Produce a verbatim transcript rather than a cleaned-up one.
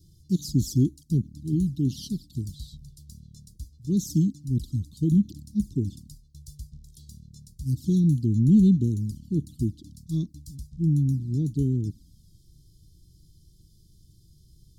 R C C en pays de Chartreuse. Voici votre chronique emploi. La ferme de Miribel recrute un une vendeur